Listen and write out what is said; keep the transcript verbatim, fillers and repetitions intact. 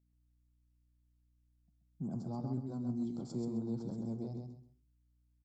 يعني في العربي ده ما بيبقى فيه ولا في الأجنبي يعني؟